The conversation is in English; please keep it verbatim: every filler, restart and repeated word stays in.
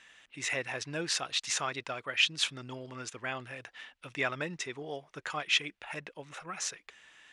His head has no such decided digressions from the normal as the round head of the Alimentive or the kite-shaped head of the Thoracic.